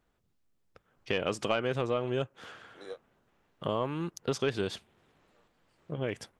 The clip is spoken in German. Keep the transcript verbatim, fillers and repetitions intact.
Okay, also drei Meter sagen wir. Ja. Ähm, ist richtig. Perfekt.